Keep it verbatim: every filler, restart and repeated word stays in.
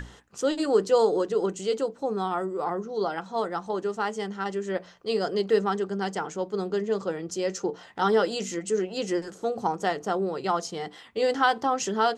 所以我就我就我直接就破门而入而入了，然后然后我就发现他就是那个那对方就跟他讲说不能跟任何人接触，然后要一直就是一直疯狂在在问我要钱，因为他当时他